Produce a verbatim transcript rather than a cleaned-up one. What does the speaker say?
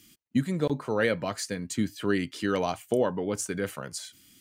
You can go Correa, Buxton two three, Kirilloff four, but what's the difference?